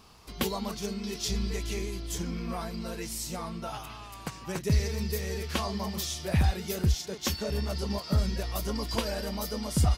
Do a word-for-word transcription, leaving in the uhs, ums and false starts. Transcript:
Bulamacın içindeki tüm rhyme'lar isyanda ve değerin değeri kalmamış ve her yarışta çıkarın adımı önde, adımı koyarım, adımı sak